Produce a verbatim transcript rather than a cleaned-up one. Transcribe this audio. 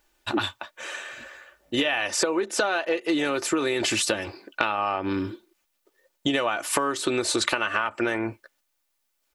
Yeah, so it's uh, it, you know, it's really interesting. Um, you know, at first when this was kind of happening,